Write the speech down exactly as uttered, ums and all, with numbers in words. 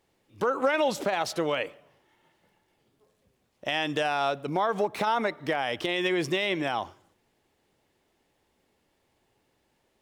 Burt Reynolds passed away. And uh, the Marvel comic guy, I can't even think of his name now.